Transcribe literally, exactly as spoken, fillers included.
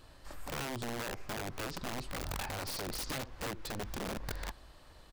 And you know, basically, this one has a step to the